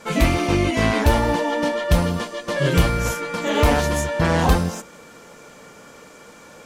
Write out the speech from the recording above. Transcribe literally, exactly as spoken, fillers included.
Links, rechts, hops.